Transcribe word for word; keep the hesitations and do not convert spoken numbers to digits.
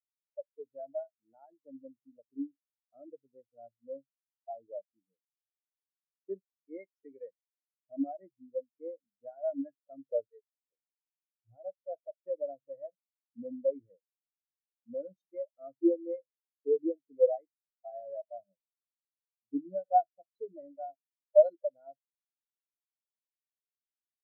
सबसे ज्यादा लाल चंदन की लकड़ी आंध्र प्रदेश राज्य में पाई जाती है। सिर्फ एक सिगरेट हमारे जीवन के ग्यारह मिनट कम कर देती है। भारत का सबसे बड़ा शहर मुंबई है। मनुष्य के आंसुओं में सोडियम क्लोराइड पाया जाता है। दुनिया का सबसे महंगा तरल पदार्थ